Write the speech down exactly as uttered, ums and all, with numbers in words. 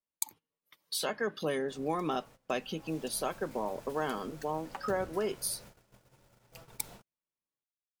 Soccer players warm up by kicking the soccer ball around while the crowd waits.